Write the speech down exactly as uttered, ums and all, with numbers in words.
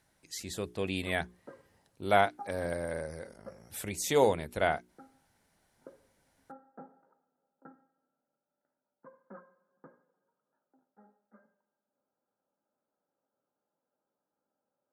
si sottolinea la eh, frizione tra